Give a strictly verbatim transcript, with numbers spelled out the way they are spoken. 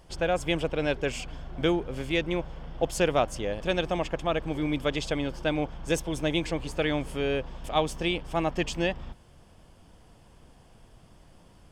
Teraz wiem, że trener też był w Wiedniu. Obserwacje. Trener Tomasz Kaczmarek mówił mi dwadzieścia minut temu, zespół z największą historią w, w Austrii, fanatyczny.